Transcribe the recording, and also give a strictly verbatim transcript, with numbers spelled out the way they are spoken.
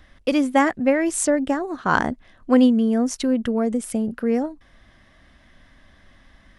It is that very Sir Galahad, when he kneels to adore the Saint Grail.